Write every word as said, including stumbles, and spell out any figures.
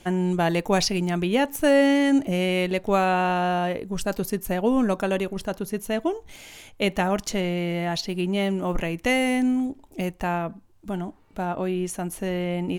Ba, lekua seginan bilatzen, e, lekua gustatu zitzaigun, lokal hori gustatu zitzaigun, eta hortxe hasi ginen obra egiten, eta, bueno, ba, hoi izan zen